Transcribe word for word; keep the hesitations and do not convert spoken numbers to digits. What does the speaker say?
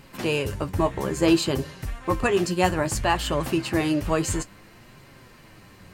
Day of Mobilization, we're putting together a special featuring voices